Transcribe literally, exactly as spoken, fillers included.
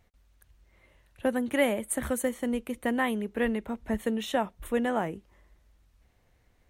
Roedd o'n grêt achos aethon ni gyda nain i brynu popeth yn y siop fwy neu lai.